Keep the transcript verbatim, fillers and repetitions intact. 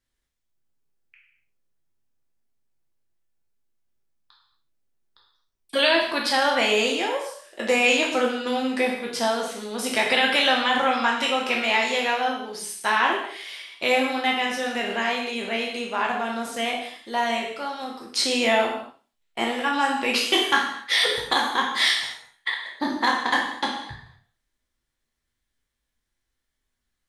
Solo he escuchado de ellos, de ellos, pero nunca he escuchado su música. Creo que lo más romántico que me ha llegado a gustar es una canción de Riley, Riley Barba, no sé, la de Como cuchillo en la mantequilla.